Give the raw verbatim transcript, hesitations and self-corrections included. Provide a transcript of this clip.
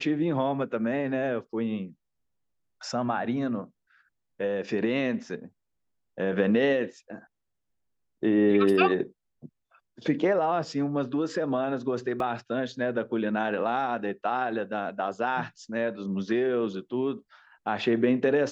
estive em Roma também, né? Eu fui em San Marino, é, Firenze, é, Venezia. E fiquei lá assim umas duas semanas, gostei bastante, né, da culinária lá, da Itália, da, das artes, né, dos museus e tudo. Achei bem interessante.